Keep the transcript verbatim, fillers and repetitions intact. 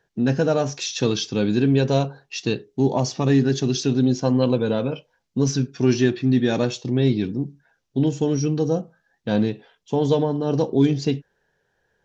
Ne kadar az kişi çalıştırabilirim ya da işte bu az parayı da çalıştırdığım insanlarla beraber nasıl bir proje yapayım diye bir araştırmaya girdim. Bunun sonucunda da yani son zamanlarda oyun sektörü